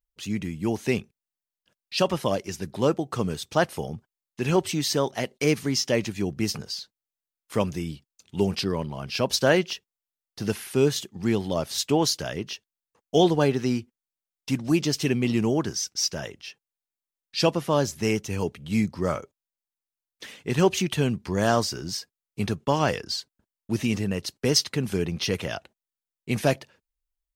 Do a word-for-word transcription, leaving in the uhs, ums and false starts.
you do your thing. Shopify is the global commerce platform that helps you sell at every stage of your business. From the launch your online shop stage, to the first real-life store stage, all the way to the did we just hit a million orders stage. Shopify's there to help you grow. It helps you turn browsers into buyers with the internet's best converting checkout. In fact,